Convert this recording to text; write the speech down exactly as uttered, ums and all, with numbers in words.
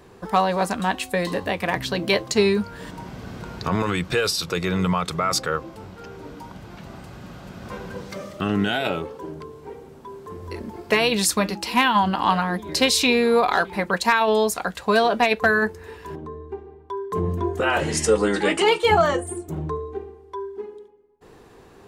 There probably wasn't much food that they could actually get to. I'm gonna be pissed if they get into my Tabasco. Oh no. They just went to town on our tissue, our paper towels, our toilet paper. That is totally ridiculous. Ridiculous!